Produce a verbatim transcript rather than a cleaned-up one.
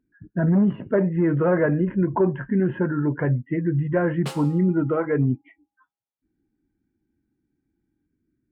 La municipalité de Draganić ne compte qu'une seule localité, le village éponyme de Draganić.